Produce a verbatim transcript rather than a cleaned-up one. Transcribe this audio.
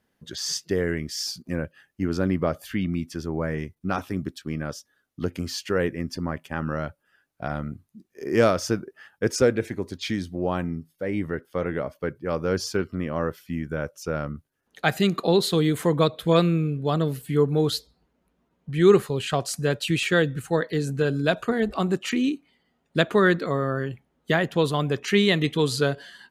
just staring. You know, he was only about three meters away, nothing between us, looking straight into my camera. Um, yeah, so it's so difficult to choose one favorite photograph, but yeah, those certainly are a few that. Um, I think also you forgot one one of your most beautiful shots that you shared before is the leopard on the tree, leopard or yeah, it was on the tree, and it was uh,